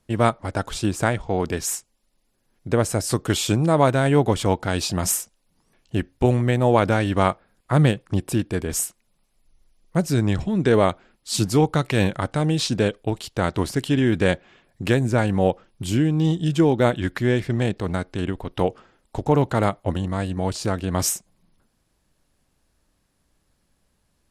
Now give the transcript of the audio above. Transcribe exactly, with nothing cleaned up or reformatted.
は私、西宝です。では早速、旬な話題をご紹介します。いっぽんめの話題は、雨についてです。まず日本では、静岡県熱海市で起きた土石流で、現在もじゅうにん以上が行方不明となっていること、心からお見舞い申し上げます。